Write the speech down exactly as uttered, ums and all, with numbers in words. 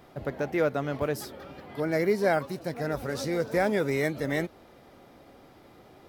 Expectativa también por eso. Con la grilla de artistas que han ofrecido este año, evidentemente